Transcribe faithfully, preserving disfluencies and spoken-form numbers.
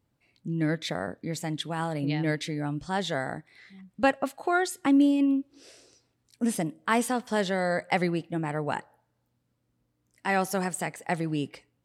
nurture your sensuality, yeah. nurture your own pleasure. Yeah. But of course, I mean, listen, I self-pleasure every week no matter what. I also have sex every week